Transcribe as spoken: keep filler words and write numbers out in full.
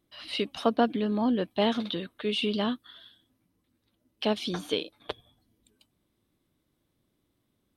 fut probablement le père de Kujula Kaffiset.